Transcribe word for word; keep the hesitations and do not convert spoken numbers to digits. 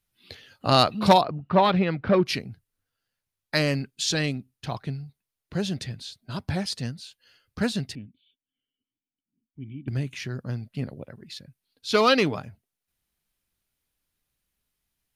uh, mm-hmm. caught, caught him coaching and saying, talking present tense, not past tense, present tense. We need to make sure, and you know, whatever he said. So anyway,